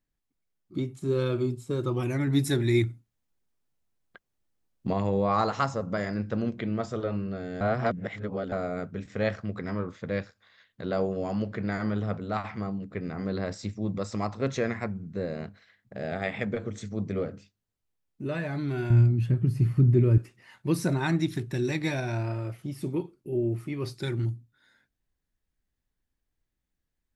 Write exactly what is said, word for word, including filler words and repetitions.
بيتزا بيتزا، طب هنعمل بيتزا بالايه؟ ما هو على حسب بقى، يعني انت ممكن مثلا آه، بحلب ولا بالفراخ، ممكن نعمل بالفراخ. لو ممكن نعملها باللحمة، ممكن نعملها سي فود، بس ما اعتقدش يعني حد آه، آه، هيحب ياكل سي فود دلوقتي. لا يا عم، مش هاكل سي فود دلوقتي. بص انا عندي في التلاجة في سجق وفي بسطرمة.